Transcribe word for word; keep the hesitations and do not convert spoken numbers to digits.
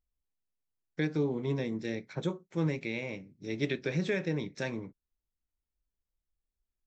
그래도 우리는 이제 가족분에게 얘기를 또 해줘야 되는 입장이니까